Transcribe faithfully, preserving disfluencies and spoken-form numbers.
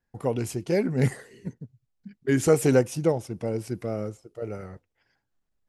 Encore des séquelles, mais, mais ça, c'est l'accident, c'est pas, c'est pas, c'est pas la.